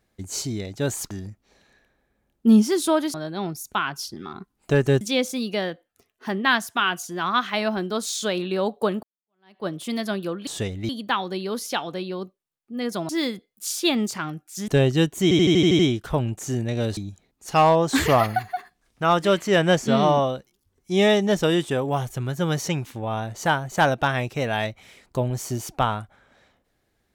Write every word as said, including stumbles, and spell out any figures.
气耶，就是你是说就是的那种 S P A 池吗？对对，直接是一个很大 S P A 池，然后还有很多水流滚滚来滚去那种有水力道的，有小的，有那种是现场直对，就自己自己控制那个超爽。然后就记得那时候、嗯、因为那时候就觉得哇怎么这么幸福啊，下下了班还可以来公司 S P A。